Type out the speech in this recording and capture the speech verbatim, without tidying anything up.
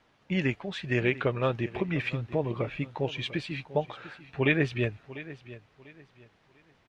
Il est considéré comme l'un des premiers films pornographiques conçus spécifiquement pour les lesbiennes.